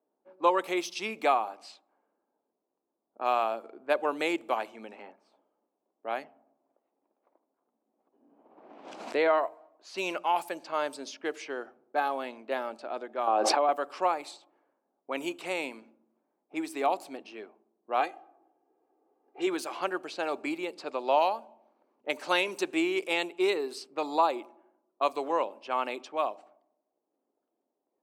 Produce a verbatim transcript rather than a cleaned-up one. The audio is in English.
lowercase g gods uh, that were made by human hands, right? They are seen oftentimes in Scripture bowing down to other gods. However, Christ, when he came, he was the ultimate Jew, right? He was one hundred percent obedient to the law and claimed to be and is the light of the world, John eight twelve.